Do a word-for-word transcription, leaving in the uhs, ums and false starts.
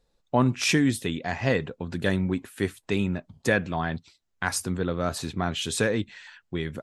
On Tuesday, ahead of the game week fifteen deadline, Aston Villa versus Manchester City, with